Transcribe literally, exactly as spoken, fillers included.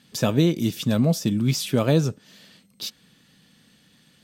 observé. Et finalement, c'est Luis Suarez qui